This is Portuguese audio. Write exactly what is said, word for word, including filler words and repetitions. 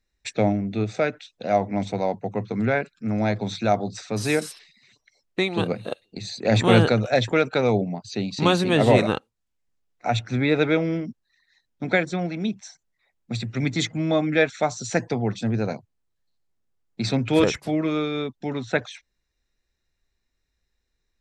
questão de feito, é algo não saudável para o corpo da mulher, não é aconselhável de se fazer, Sim, tudo ma- bem. Isso é a escolha de ma- cada, é a escolha de cada uma, sim, sim, mas, sim. Agora, imagina, acho que devia de haver um, não quero dizer um limite, mas tipo, permitir que uma mulher faça sete abortos na vida dela. E são todos certo? por, eh, por sexo.